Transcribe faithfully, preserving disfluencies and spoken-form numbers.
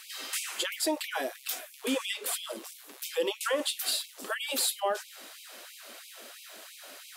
Jackson Kayak, we make fun. Bending branches, pretty smart.